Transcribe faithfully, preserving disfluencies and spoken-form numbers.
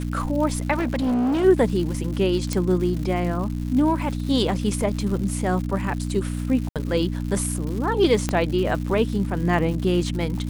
Of course, everybody knew that he was engaged to Lily Dale, nor had he, as he said to himself perhaps too frequently, the slightest idea of breaking from that engagement.